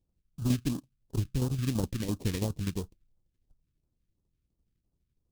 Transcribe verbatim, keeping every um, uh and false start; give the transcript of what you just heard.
വീട്ടിൽ ഒട്ടേറെങ്കിലും മറ്റു നാൾ ചെലവാക്കുന്നത്.